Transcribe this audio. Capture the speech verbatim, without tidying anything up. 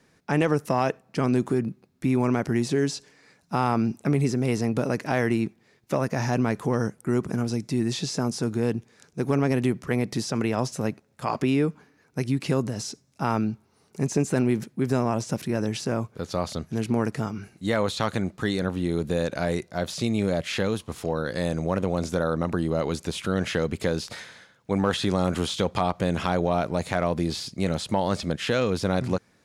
I never thought Jean-Luc would be one of my producers. Um, I mean, he's amazing, but like I already felt like I had my core group, and I was like, dude, this just sounds so good. Like, what am I going to do? Bring it to somebody else to like copy you? Like, you killed this. Um, and since then we've, we've done a lot of stuff together. So that's awesome. And there's more to come. Yeah. I was talking pre-interview that I, I've seen you at shows before. And one of the ones that I remember you at was the Struan show, because when Mercy Lounge was still popping, High Watt like had all these, you know, small intimate shows, and I'd look